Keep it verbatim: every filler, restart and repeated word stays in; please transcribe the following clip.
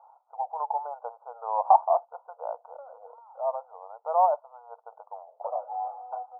Se qualcuno commenta dicendo ah, stessa gag, eh, ha ragione, però è stato divertente comunque.